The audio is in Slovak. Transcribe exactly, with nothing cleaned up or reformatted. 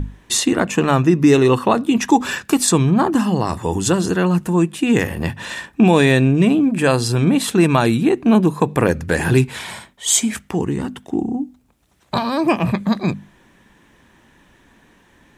Syra, čo nám vybielil chladničku, keď som nad hlavou zazrela tvoj tieň. Moje ninja zmysly ma jednoducho predbehli. Si v poriadku?